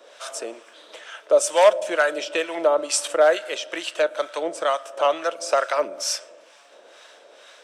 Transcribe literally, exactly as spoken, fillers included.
achtzehn. Das Wort für eine Stellungnahme ist frei. Es spricht Herr Kantonsrat Tanner Sargans.